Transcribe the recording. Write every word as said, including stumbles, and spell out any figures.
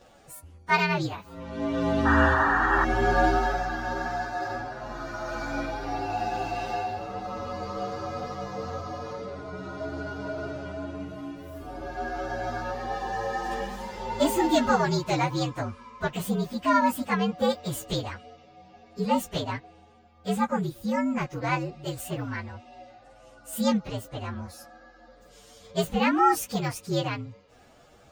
para Navidad. Es un tiempo bonito el Adviento, porque significa básicamente espera. Y la espera es la condición natural del ser humano. Siempre esperamos. Esperamos que nos quieran.